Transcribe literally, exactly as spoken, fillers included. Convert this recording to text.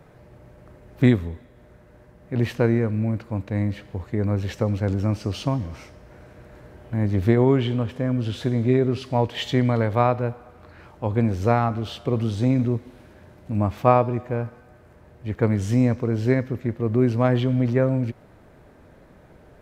vivo, ele estaria muito contente porque nós estamos realizando seus sonhos. Né? De ver hoje nós temos os seringueiros com autoestima elevada, organizados, produzindo numa fábrica de camisinha, por exemplo, que produz mais de um milhão de